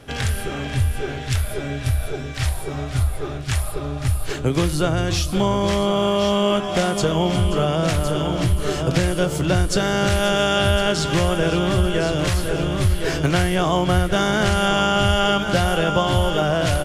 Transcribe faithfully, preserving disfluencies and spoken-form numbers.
گذشت مدت عمرم به غفلت از گل رویت، نیامدم در باغت.